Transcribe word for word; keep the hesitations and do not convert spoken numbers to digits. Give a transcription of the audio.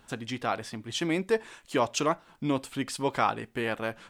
digitale semplicemente, chiocciola Notflix vocale per